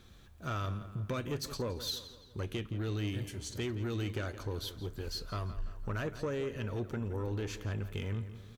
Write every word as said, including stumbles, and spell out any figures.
Um, but it's close. Like it really, they really got close with this. Um, when I play an open world-ish kind of game,